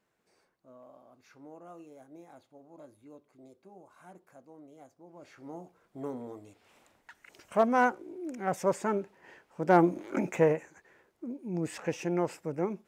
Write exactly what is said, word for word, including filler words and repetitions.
شمارا همه اسباب را زیاد کنید تو هر کدام این اسباب شما نمونید. خب من اساسا خودم که موسیقی شناس بودم